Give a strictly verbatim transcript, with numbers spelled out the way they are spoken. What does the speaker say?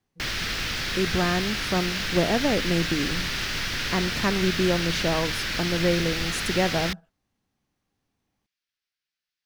a brand from wherever it may be, and can we be on the shelves, on the railings together?